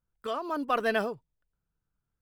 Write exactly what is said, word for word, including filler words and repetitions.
क मन पर्दैन हौ।